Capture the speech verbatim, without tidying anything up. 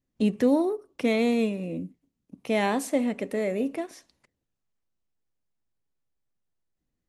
¿Y tú qué, qué haces? ¿A qué te dedicas?